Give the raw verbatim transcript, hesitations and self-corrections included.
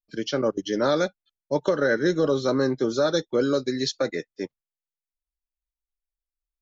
matriciana originale, occorre rigorosamente usare quello degli spaghetti.